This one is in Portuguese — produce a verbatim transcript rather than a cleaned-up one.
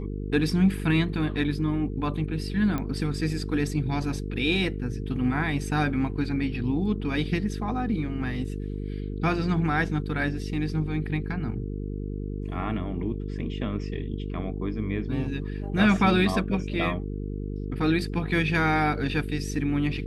Eles não enfrentam, eles não botam empecilho, não. Se vocês escolhessem rosas pretas e tudo mais, sabe? Uma coisa meio de luto, aí eles falariam, mas rosas normais, naturais, assim, eles não vão encrencar, não. Ah, não, luto sem chance. A gente quer uma coisa mesmo. Mas, não, assim, eu falo isso é porque. Eu falo isso porque eu já, eu já fiz cerimônias de